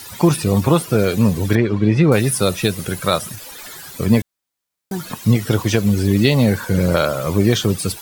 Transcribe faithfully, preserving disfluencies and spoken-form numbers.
В курсе, он просто, ну, в грязи возиться вообще это прекрасно. В некоторых, в некоторых учебных заведениях э, вывешиваются